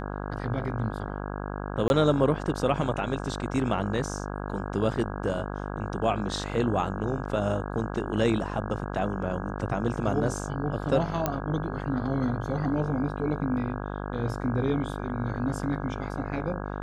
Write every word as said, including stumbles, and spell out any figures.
بتحبها جدا بصراحه. طب انا لما رحت بصراحة ما اتعاملتش كتير مع الناس، كنت واخد آه، انطباع مش حلو عنهم، فكنت قليل حبة في التعامل معاهم. انت اتعاملت مع هو الناس هو اكتر؟ بصراحة برضو احنا اه يعني بصراحة معظم الناس تقول لك ان آه، اسكندرية مش ال- الناس هناك مش احسن حاجة.